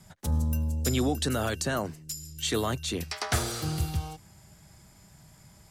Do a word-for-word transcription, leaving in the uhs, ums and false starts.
When you walked in the hotel, she liked you.